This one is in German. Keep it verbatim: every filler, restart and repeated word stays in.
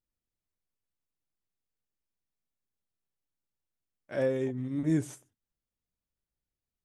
Ey, Mist.